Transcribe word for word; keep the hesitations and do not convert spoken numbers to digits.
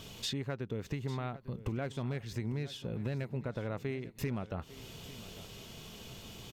είχατε το ευτύχημα, τουλάχιστον μέχρι στιγμής δεν έχουν καταγραφεί θύματα.